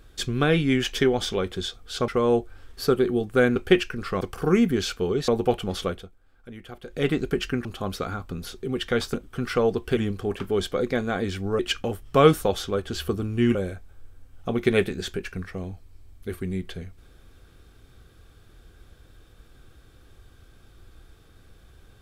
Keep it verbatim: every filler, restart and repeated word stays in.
This may use two oscillators, sub control, so that it will then the pitch control the previous voice or the bottom oscillator. And you'd have to edit the pitch control sometimes that happens, in which case that control the pitch imported voice. But again, that is pitch of both oscillators for the new layer. And we can edit this pitch control if we need to.